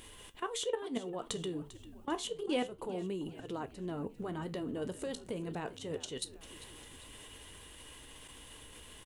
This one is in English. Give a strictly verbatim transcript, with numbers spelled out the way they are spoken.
How should I know what to do? Why should he ever call me, I'd like to know, when I don't know the first thing about churches?